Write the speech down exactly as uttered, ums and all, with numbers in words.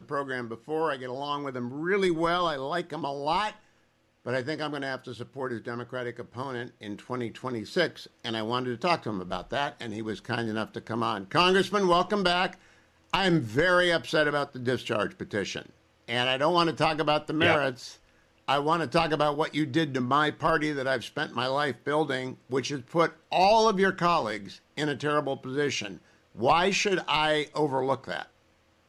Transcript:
the program before. I get along with him really well. I like him a lot. But I think I'm going to have to support his Democratic opponent in twenty twenty-six. And I wanted to talk to him about that, and he was kind enough to come on. Congressman, welcome back. I'm very upset about the discharge petition. And I don't want to talk about the merits. Yeah. I want to talk about what you did to my party that I've spent my life building, which has put all of your colleagues in a terrible position. Why should I overlook that?